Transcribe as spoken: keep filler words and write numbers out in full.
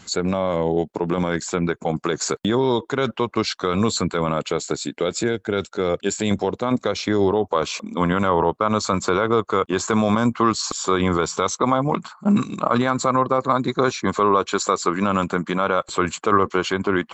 semna o problemă extrem de complexă. Eu cred totuși că nu suntem în această situație. Cred că este important ca și Europa și Uniunea Europeană să înțeleagă că este momentul să investească mai mult în Alianța Nord-Atlantică și în felul acesta să vină în întâmpinarea solicitărilor președintelui